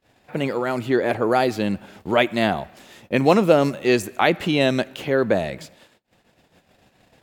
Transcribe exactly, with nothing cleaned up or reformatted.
happening around here at Horizon right now. And one of them is I P M care bags.